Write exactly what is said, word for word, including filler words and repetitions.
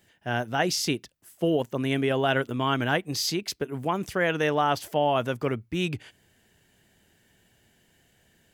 Uh, they sit fourth on the N B L ladder at the moment, eight and six, but have won three out of their last five. They've got a big